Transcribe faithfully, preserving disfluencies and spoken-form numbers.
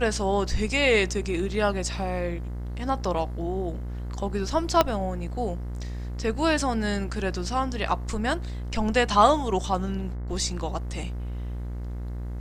그래서 되게 되게 의리하게 잘 해놨더라고. 거기도 삼 차 병원이고, 대구에서는 그래도 사람들이 아프면 경대 다음으로 가는 곳인 것 같아.